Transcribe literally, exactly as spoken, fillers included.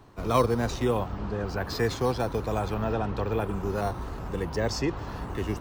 l'ordenació dels accessos a tota la zona de l'entorn de l'Avinguda de l'Exèrcit, que just